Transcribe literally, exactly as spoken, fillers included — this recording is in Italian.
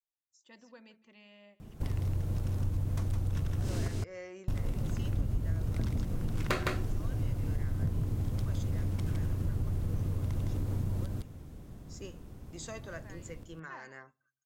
Cioè tu puoi mettere... Allora, eh, il, il sito ti dà una disponibilità di giorni e di orari, tu poi scegli anche una quattro giorni, cinque giorni. Sì, di solito la- in Ok. settimana.